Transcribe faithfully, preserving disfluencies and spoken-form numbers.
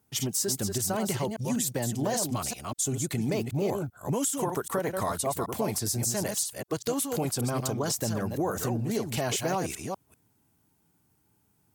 management system designed to help you spend less money so you can make more. Most corporate credit cards offer points as incentives, but those points amount to less than their worth in real cash value.